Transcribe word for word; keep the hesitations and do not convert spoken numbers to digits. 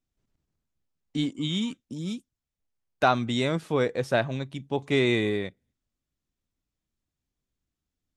Y, y, y también fue, o sea, es un equipo que